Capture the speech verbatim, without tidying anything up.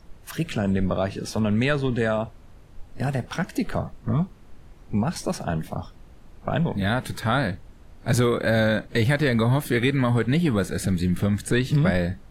Frickler in dem Bereich ist, sondern mehr so der, ja, der Praktiker. Ne? Du machst das einfach. Beeindruckend. Ja, total. Also, äh, ich hatte ja gehofft, wir reden mal heute nicht über das S M siebenundfünfzig, mhm. weil